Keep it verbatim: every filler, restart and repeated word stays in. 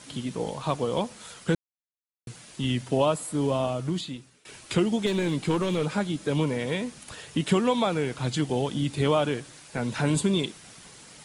기도 하고요. 그래서 이 보아스와 룻이 결국에는 결혼을 하기 때문에 이 결론만을 가지고 이 대화를 그냥 단순히